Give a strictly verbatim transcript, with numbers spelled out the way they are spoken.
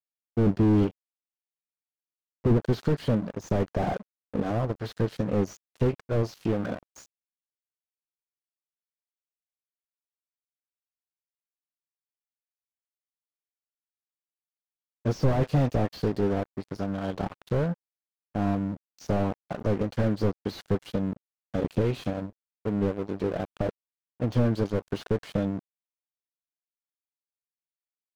would be, for the prescription, it's like that. You know, the prescription is take those few minutes. And so I can't actually do that because I'm not a doctor. Um, so, like, in terms of prescription medication, wouldn't be able to do that. But in terms of a prescription